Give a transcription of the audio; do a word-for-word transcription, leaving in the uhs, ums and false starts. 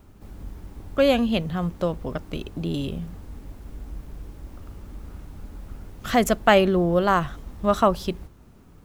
ก็ยังเห็นทำตัวปกติดีใครจะไปรู้ล่ะว่าเขาคิด